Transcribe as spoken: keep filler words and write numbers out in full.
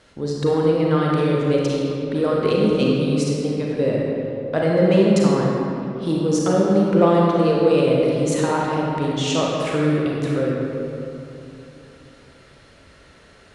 was dawning an idea of Letty beyond anything he used to think of her, but in the meantime he was only blindly aware that his heart had been shot through and through.